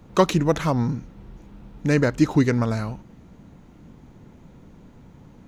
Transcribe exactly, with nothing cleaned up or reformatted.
ก็คิดว่าทำในแบบที่คุยกันมาแล้ว